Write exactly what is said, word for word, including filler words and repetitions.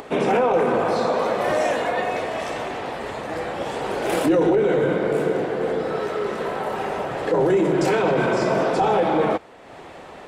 Your winner, Kareem Towns, tied with